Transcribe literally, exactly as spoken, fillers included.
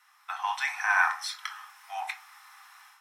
They're holding hands, walking.